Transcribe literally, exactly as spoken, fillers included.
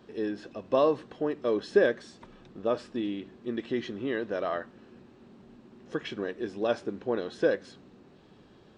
is above zero point zero six, thus the indication here that our friction rate is less than zero point zero six,